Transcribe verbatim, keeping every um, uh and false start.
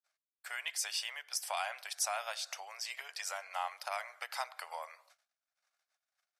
König Sechemib ist vor allem durch zahlreiche Thronsiegel, die seinen Namen tragen, bekannt geworden.